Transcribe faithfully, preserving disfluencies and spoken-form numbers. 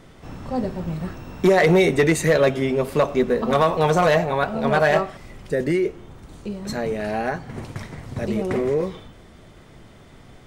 Kok ada kamera? Iya, ini jadi saya lagi nge-vlog gitu. Nggak oh. nggak masalah ya, nggak oh, marah ya. Jadi iya. saya tadi iya, itu